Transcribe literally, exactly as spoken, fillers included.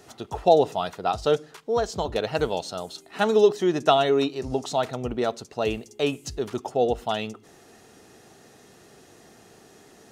to qualify for that, so let's not get ahead of ourselves. Having a look through the diary, it looks like I'm going to be able to play in eight of the qualifying